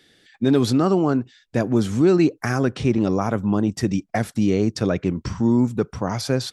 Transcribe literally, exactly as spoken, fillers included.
And then there was another one that was really allocating a lot of money to the F D A to like improve the process